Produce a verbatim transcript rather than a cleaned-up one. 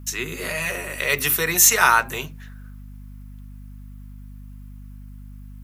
Você é, é diferenciado, hein?